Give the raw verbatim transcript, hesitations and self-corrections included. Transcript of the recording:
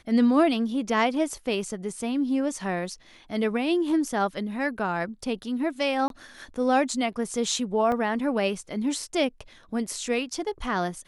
In the morning he dyed his face of the same hue as hers, and arraying himself in her garb, taking her veil, the large necklaces she wore round her waist, and her stick, went straight to the palace,